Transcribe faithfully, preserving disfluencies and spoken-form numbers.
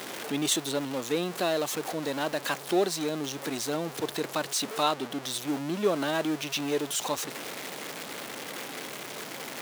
No início dos anos noventa, ela foi condenada a quatorze anos de prisão por ter participado do desvio milionário de dinheiro dos cofres.